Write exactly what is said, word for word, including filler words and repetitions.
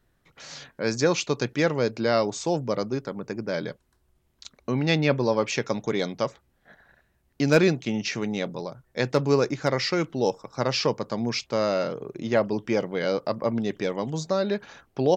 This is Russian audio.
сделал что-то первое для усов, бороды там и так далее. У меня не было вообще конкурентов. И на рынке ничего не было. Это было и хорошо, и плохо. Хорошо, потому что я был первый, об, о мне первым узнали. Плохо,